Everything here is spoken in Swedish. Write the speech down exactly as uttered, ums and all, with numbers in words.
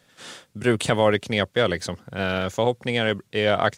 brukar vara det knepiga liksom. Eh, förhoppningar är, är